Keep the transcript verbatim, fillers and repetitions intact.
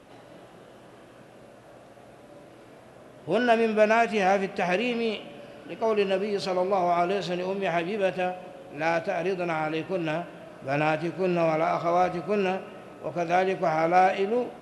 هن من بناتها في التحريم لقول النبي صلى الله عليه وسلم أم حبيبة لا تعرضن عليكن بناتكن ولا أخواتكن وكذلك حلائل